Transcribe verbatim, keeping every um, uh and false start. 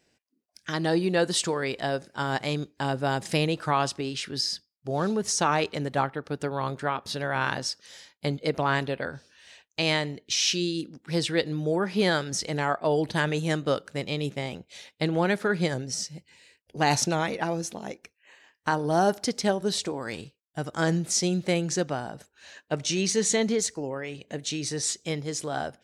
I know you know the story of uh, of uh, Fanny Crosby. She was born with sight, and the doctor put the wrong drops in her eyes, and it blinded her. And she has written more hymns in our old-timey hymn book than anything. And one of her hymns, last night, I was like, I love to tell the story of unseen things above, of Jesus and his glory, of Jesus in his love.